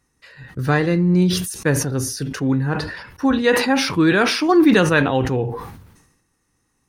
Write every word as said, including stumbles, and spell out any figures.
Weil er nichts Besseres zu tun hat, poliert Herr Schröder schon wieder sein Auto.